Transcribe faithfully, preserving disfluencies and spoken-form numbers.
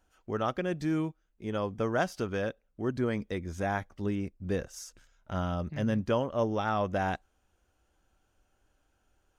We're not going to do, you know, the rest of it. We're doing exactly this. Um, mm-hmm. And then don't allow that